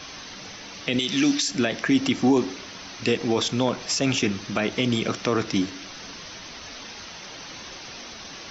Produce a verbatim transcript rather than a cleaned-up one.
and it looks like creative work that was not sanctioned by any authority.